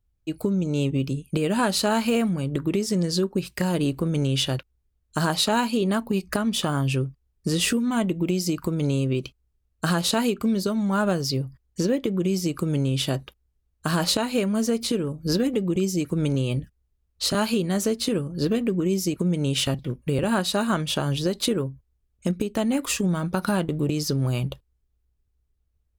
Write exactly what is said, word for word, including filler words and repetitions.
ikumi n'ibiri rero aha shaaha emwe diguri nizikwihika ahari ikumi n'ishatu aha shaaha ina kuhika mushanju zishuma diguri ikumi n'ibiri aha shaaha ikumi z'omu mwabazyo zibe diguri ikumi n'ishatu aha shaaha emwe z'ekiro zibe diguri ikumi n'ina shaaha ina z'ekiro zibe diguri ikumi n'ishatu rero aha shaaha mushanju z'ekiro empita nekushuma mpaka aha diguri mwenda.